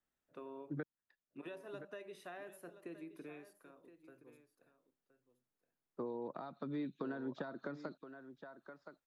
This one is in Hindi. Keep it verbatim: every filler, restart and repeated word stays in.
तो मुझे ऐसा लगता है कि शायद सत्यजीत रे इसका उत्तर हो सकता है। तो आप अभी पुनर्विचार कर सकते